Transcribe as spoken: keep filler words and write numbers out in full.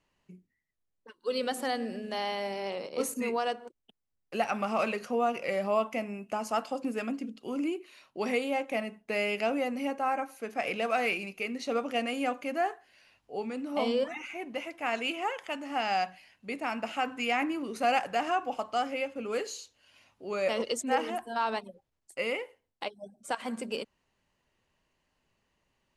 طب قولي مثلا آه، اسم بصي، ولد. لا ما هقولك، هو هو كان بتاع سعاد حسني زي ما انتي بتقولي، وهي كانت غاوية ان هي تعرف ف- اللي هو يعني كأن شباب غنية وكده، ومنهم ايه. واحد ضحك عليها، خدها بيت عند حد يعني وسرق ذهب وحطها هي في الوش، اسمه واختها. سبع بنات. ايه؟ ايوه صح، انت ج-